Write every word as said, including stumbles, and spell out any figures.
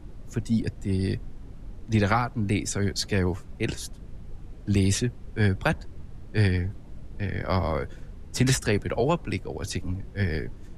fordi at det, litteraten læser skal jo helst læse øh, bredt øh, øh, og tilstræbe et overblik over tingene. Øh,